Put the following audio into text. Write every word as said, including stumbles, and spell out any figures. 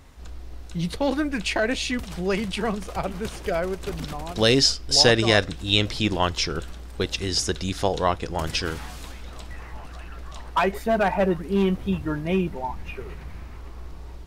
You told him to try to shoot blade drones out of the sky with the non- Blaze said he had an E M P launcher, which is the default rocket launcher. I said I had an E M P grenade launcher.